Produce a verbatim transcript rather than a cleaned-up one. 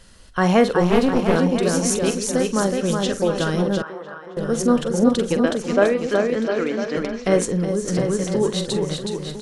I had already begun to suspect that my friendship for Diana was not altogether so flippant as in wisdom ought to.